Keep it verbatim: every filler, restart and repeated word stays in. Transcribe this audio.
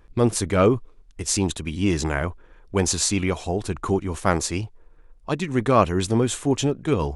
Months ago, it seems to be years now, when Cecilia Holt had caught your fancy, I did regard her as the most fortunate girl.